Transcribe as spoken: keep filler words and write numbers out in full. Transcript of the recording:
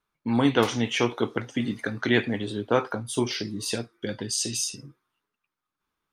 Мы должны четко предвидеть конкретный результат к концу шестьдесят пятой сессии.